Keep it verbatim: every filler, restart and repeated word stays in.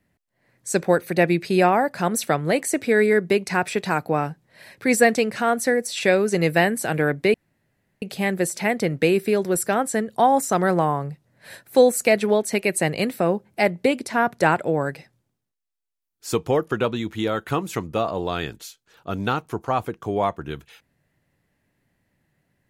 Support for W P R comes from Lake Superior Big Top Chautauqua, presenting concerts, shows, and events under a big canvas tent in Bayfield, Wisconsin all summer long. Full schedule, tickets, and info at big top dot org. Support for W P R comes from The Alliance, a not-for-profit cooperative